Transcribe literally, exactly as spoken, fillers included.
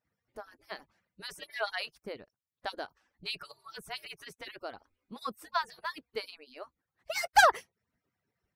だね。娘は生きてる。ただ、離婚は成立してるから、もう妻じゃないって意味よ。やった！